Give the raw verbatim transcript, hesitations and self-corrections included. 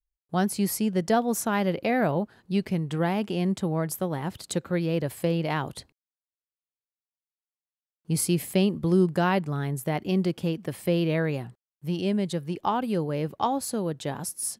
Once you see the double-sided arrow, you can drag in towards the left to create a fade out. You see faint blue guidelines that indicate the fade area. The image of the audio wave also adjusts